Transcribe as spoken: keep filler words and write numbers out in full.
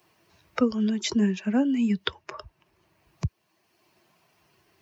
полуночная жара на ютуб